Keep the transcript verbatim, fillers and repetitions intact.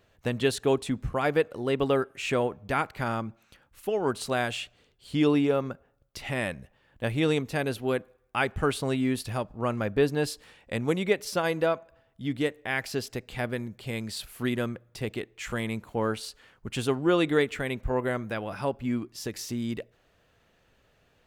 then just go to privatelabelershow.com forward slash helium 10. Now, helium ten is what I personally use to help run my business. And when you get signed up, you get access to Kevin King's Freedom Ticket Training Course, which is a really great training program that will help you succeed.